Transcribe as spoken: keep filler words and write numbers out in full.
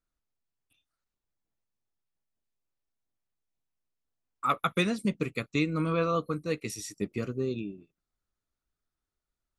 A- apenas me percaté, no me había dado cuenta de que si se te pierde el,